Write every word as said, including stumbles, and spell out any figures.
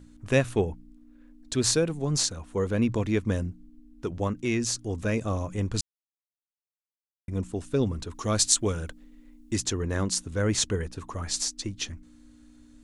Therefore, to assert of oneself or of any body of men that one is or they are in possession and fulfillment of Christ's word is to renounce the very spirit of Christ's teaching.